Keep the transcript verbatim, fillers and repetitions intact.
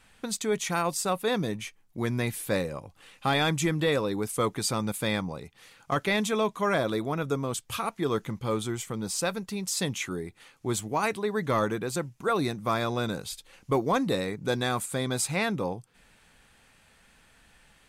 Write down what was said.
happens to a child's self-image when they fail? Hi, I'm Jim Daly with Focus on the Family. Arcangelo Corelli, one of the most popular composers from the seventeenth century, was widely regarded as a brilliant violinist. But one day, the now famous Handel